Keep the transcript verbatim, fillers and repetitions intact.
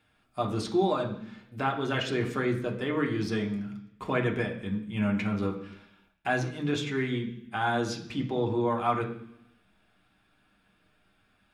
of the school. And that was actually a phrase that they were using quite a bit in, you know, in terms of as industry, as people who are out at